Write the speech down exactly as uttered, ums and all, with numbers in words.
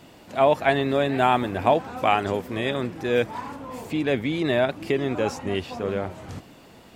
Auch einen neuen Namen, Hauptbahnhof, ne? Und äh, viele Wiener kennen das nicht, oder?